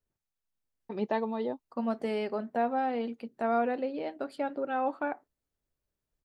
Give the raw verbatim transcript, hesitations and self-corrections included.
a mitad como yo. Como te contaba, el que estaba ahora leyendo, hojeando una hoja,